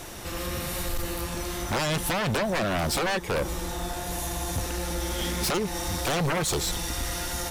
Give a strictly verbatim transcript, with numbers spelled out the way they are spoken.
Well, fine, don't run around. See that kid? See? Damn horses.